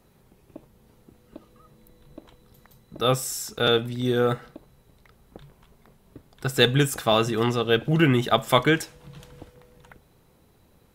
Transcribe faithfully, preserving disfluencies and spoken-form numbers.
dass äh, wir, dass der Blitz quasi unsere Bude nicht abfackelt.